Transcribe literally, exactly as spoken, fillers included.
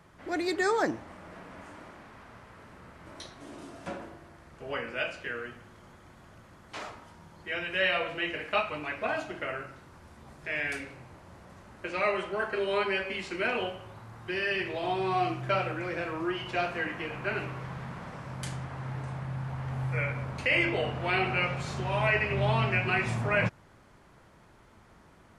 What are you doing? Boy, is that scary. The other day I was making a cut with my plasma cutter, and as I was working along that piece of metal, big, long cut, I really had to reach out there to get it done. The cable wound up sliding along that nice fresh